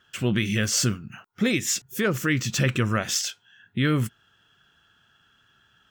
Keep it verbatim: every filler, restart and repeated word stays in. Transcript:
will be here soon. Please, feel free to take your rest. You've